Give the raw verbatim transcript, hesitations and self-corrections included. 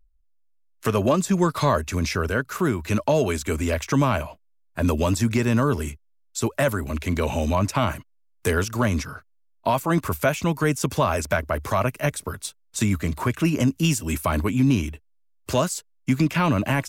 For the ones who work hard to ensure their crew can always go the extra mile, and the ones who get in early so everyone can go home on time, there's Grainger, offering professional-grade supplies backed by product experts so you can quickly and easily find what you need. Plus, you can count on access